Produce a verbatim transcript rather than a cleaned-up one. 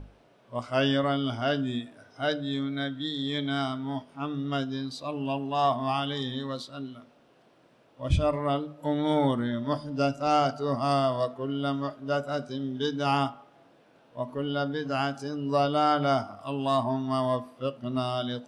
وخير الهدي هدي نبينا محمد صلى الله عليه وسلم وشر الأمور محدثاتها وكل محدثة بدعة وكل بدعة ضلالة اللهم وفقنا